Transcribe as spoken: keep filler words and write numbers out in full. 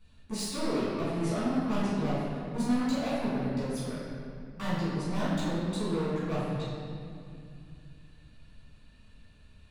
The story of his unrequited love was known to everyone in Dillsborough, and it was now told to Lord Rufford.